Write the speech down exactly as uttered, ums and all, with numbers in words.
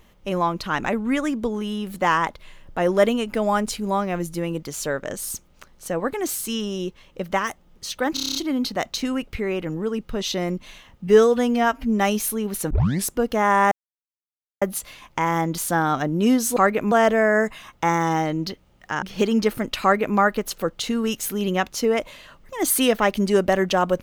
a long time. I really believe that by letting it go on too long, I was doing a disservice. So we're going to see if that scrunching it into that two-week period and really pushing, building up nicely with some Facebook ads and some a news target letter and uh, hitting different target markets for two weeks leading up to it. We're going to see if I can do a better job with